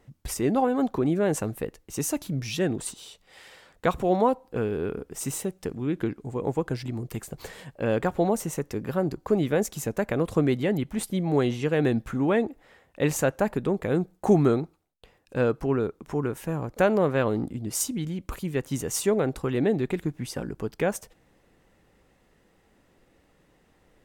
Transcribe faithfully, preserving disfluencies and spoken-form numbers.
c'est énormément de connivence en fait. Et c'est ça qui me gêne aussi. Car pour moi, euh, c'est cette... Vous voyez que on voit, on voit quand je lis mon texte. Euh, car pour moi, c'est cette grande connivence qui s'attaque à notre média, ni plus ni moins. J'irais même plus loin. Elle s'attaque donc à un commun euh, pour, le, pour le faire tendre vers une, une simili-privatisation entre les mains de quelques puissants. Le podcast